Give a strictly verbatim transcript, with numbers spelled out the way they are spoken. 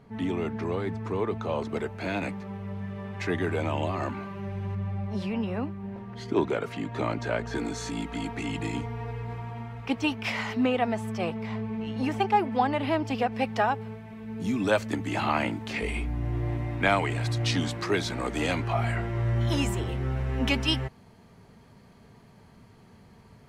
Dealer droid's protocols, but it panicked. Triggered an alarm. You knew? Still got a few contacts in the C B P D. Gadik made a mistake. You think I wanted him to get picked up? You left him behind, Kay. Now he has to choose prison or the Empire. Easy. Gadik